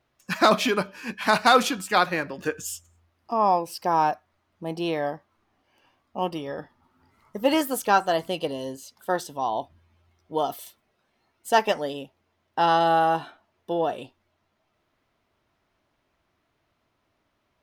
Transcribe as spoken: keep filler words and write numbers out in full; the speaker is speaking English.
How should I, how should Scott handle this? Oh, Scott, my dear. Oh, dear. If it is the Scott that I think it is, first of all, woof. Secondly, uh, boy.